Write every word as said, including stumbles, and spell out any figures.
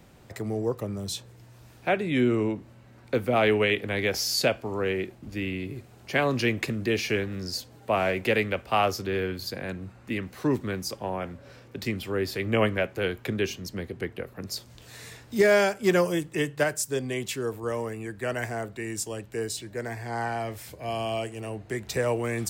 and we'll work on those. How do you evaluate and I guess separate the challenging conditions by getting the positives and the improvements on the team's racing, knowing that the conditions make a big difference? Yeah, you know, it, it, that's the nature of rowing. You're going to have days like this. You're going to have, uh, you know, big tailwinds,